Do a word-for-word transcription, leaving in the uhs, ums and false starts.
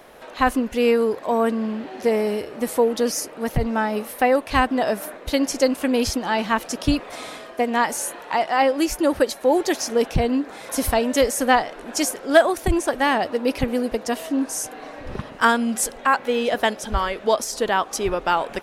Having Braille on the, the folders within my file cabinet of printed information I have to keep, then that's I, I at least know which folder to look in to find it. So that just little things like that that make a really big difference. And at the event tonight, what stood out to you about the